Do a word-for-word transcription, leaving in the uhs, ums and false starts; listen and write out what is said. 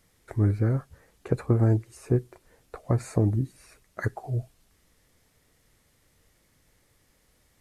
Mozart, quatre-vingt-dix-sept, trois cent dix à Kourou